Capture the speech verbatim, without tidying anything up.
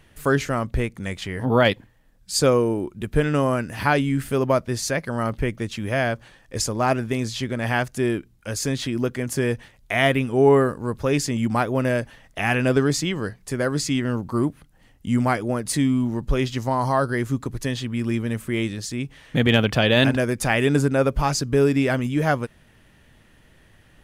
first round pick next year. Right. So depending on how you feel about this second round pick that you have, it's a lot of things that you're going to have to essentially look into adding or replacing. You might want to add another receiver to that receiving group. You might want to replace Javon Hargrave, who could potentially be leaving in free agency. Maybe another tight end. Another tight end is another possibility. I mean, you have a